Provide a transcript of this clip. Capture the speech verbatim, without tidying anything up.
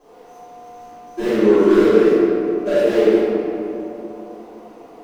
They were really a hate.